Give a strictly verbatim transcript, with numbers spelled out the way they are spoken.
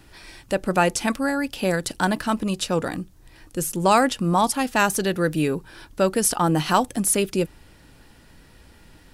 that provide temporary care to unaccompanied children. This large, multifaceted review focused on the health and safety of